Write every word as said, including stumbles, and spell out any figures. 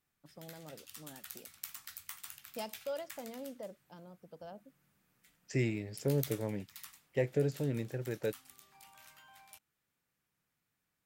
No son una monarquía. ¿Qué actor español inter... Ah, no, ¿te toca darte? Sí, esto me tocó a mí. ¿Qué actor español interpreta